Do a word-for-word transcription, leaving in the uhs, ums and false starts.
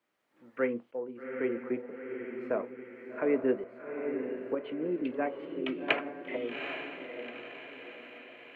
bring police pretty quickly. So, how you do this? What you need is actually a